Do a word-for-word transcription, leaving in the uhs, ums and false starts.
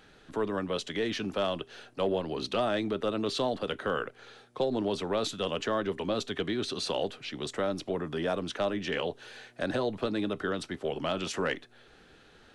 Further investigation found no one was dying, but that an assault had occurred. Coleman was arrested on a charge of domestic abuse assault. She was transported to the Adams County Jail and held pending an appearance before the magistrate.